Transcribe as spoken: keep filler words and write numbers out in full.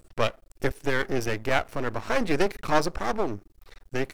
But if there is a gap funder behind you, they could cause a problem. They